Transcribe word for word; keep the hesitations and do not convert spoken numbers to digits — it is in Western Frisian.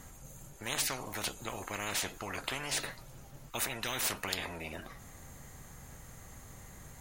Meastal wurdt de operaasje poliklinisk of yn deiferpleagen dien.